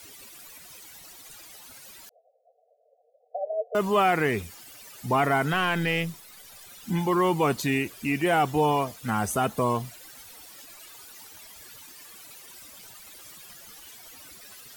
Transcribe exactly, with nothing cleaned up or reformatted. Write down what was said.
February gbara naanị mkpụrụ ụbọchị iri abụọ na asatọ.